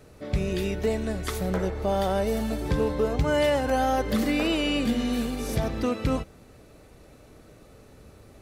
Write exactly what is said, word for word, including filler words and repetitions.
පීදෙන සඳ පායන ඔබමය රාත්‍රී සතුටු